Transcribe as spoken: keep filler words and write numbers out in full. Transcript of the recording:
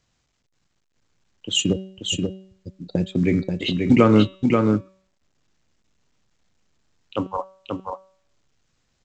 Das ist wieder, das ist wieder Zeit verbringen, Zeit verbringen. Zu lange, zu lange. Aber, aber.